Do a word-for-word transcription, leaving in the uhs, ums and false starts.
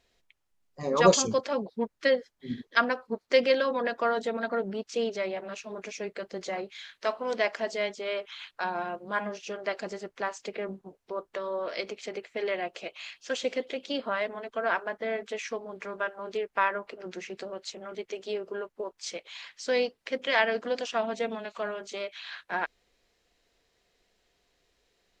হ্যাঁ, যখন অবশ্যই। কোথাও ঘুরতে হুম, আমরা ঘুরতে গেলেও মনে করো যে মনে করো বিচেই যাই, আমরা সমুদ্র সৈকতে যাই, তখনও দেখা যায় যে আহ মানুষজন দেখা যায় যে প্লাস্টিকের বোতল এদিক সেদিক ফেলে রাখে। তো সেক্ষেত্রে কি হয় মনে করো আমাদের যে সমুদ্র বা নদীর পাড়ও কিন্তু দূষিত হচ্ছে, নদীতে গিয়ে ওগুলো পড়ছে। তো এই ক্ষেত্রে আর ওইগুলো তো সহজে মনে করো যে